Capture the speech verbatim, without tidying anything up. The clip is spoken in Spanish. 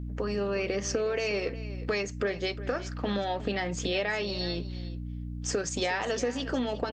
he podido ver es sobre pues proyectos como financiera y social, o sea, así como cuando